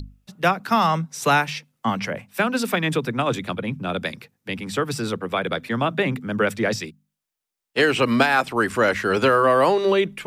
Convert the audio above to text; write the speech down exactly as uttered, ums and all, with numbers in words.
dot com slash entree. Found as a financial technology company, not a bank. Banking services are provided by Piermont Bank, member F D I C. Here's a math refresher. There are only